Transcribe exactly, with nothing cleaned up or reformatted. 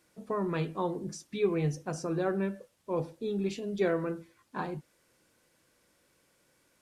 From my own experience as a learner of English and German, I